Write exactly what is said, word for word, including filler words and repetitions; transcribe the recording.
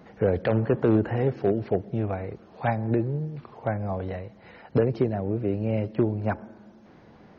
Rồi trong cái tư thế phủ phục như vậy, khoan đứng, khoan ngồi dậy. Đến khi nào quý vị nghe chuông nhập